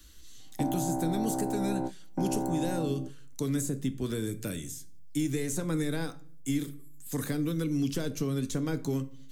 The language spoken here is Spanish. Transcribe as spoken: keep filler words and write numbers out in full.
Entonces tenemos que tener mucho cuidado con ese tipo de detalles y de esa manera ir forjando en el muchacho, en el chamaco,